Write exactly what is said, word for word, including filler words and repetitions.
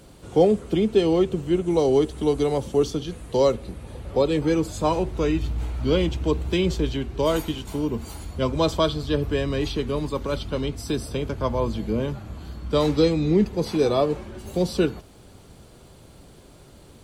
com trinta e oito vírgula oito quilograma-força de torque. Podem ver o salto aí de ganho de potência, de torque, de tudo. Em algumas faixas de R P M aí chegamos a praticamente sessenta cavalos de ganho. Então é um ganho muito considerável, com certeza.